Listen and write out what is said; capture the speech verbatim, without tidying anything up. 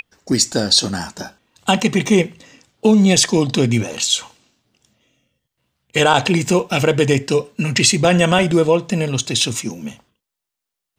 questa sonata, anche perché ogni ascolto è diverso. Eraclito avrebbe detto: non ci si bagna mai due volte nello stesso fiume.